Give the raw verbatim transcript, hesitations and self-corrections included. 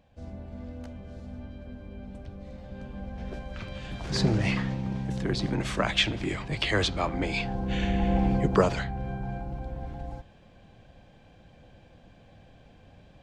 Listen to me. If there's even a fraction of you that cares about me, your brother,